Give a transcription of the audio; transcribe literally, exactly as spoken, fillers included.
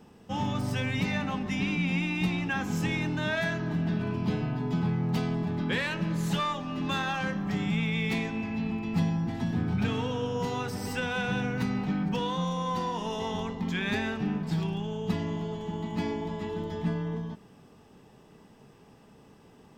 Genom dina sinnen en sommarvind blåser bort en tår.